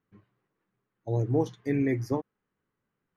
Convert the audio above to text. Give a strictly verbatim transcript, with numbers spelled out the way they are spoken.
Almost inexhaustible.